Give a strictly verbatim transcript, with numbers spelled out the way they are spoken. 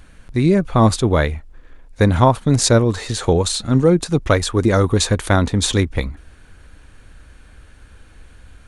The year passed away. Then Halfman saddled his horse and rode to the place where the ogress had found him sleeping.